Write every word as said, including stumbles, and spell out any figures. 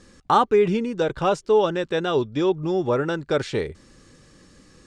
આ પેઢીની દરખાસ્તો અને તેના ઉદ્યોગનું વર્ણન કરશે.